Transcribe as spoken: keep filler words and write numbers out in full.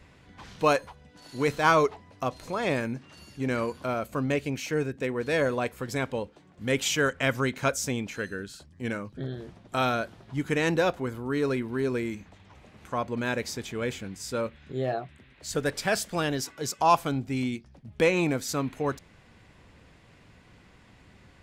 but without a plan, you know, uh, for making sure that they were there. Like, for example, make sure every cutscene triggers, you know, mm. uh, you could end up with really, really problematic situations. So yeah. So the test plan is, is often the bane of some poor